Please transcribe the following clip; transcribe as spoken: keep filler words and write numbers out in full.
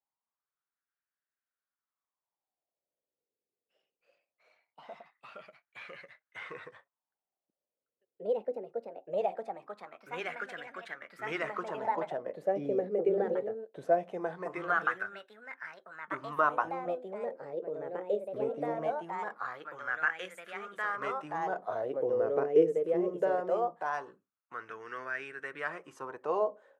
Mira, escúchame, escúchame. Mira, escúchame, escúchame. Mira, escúchame, escúchame. Mira, escúchame, escúchame. ¿Tú sabes qué más metí en la maleta? ¿Tú sabes qué más metí en la maleta? Metí una ay, un mapa. Un mapa. Metí una ay, un mapa. Metí una ay, un mapa es fundamental. Metí una ay, un mapa es fundamental. Cuando uno va a ir de viaje y sobre todo